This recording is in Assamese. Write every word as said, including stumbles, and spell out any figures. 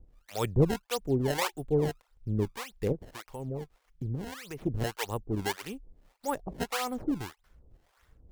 মধ্যবিত্ত পৰিয়ালৰ ওপৰত নতুন টেক্স ৰিফৰ্মৰ ইমান বেছি ভাল প্ৰভাৱ পৰিব বুলি মই আশা কৰা নাছিলোঁ।